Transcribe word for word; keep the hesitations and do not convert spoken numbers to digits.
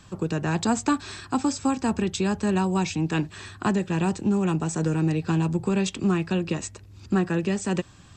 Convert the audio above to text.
Făcută de aceasta a fost foarte apreciată la Washington, a declarat noul ambasador american la București, Michael Guest. Michael Guest a de-